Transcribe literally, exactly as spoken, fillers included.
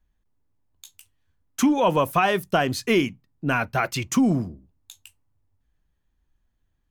two over five times eight na thirty-two.